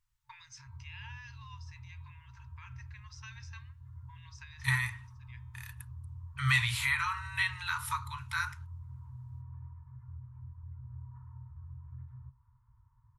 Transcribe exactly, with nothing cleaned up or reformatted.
como en Santiago, sería como en otras partes que no sabes aún, o no sabes eh, dónde estaría. Eh, me dijeron en la facultad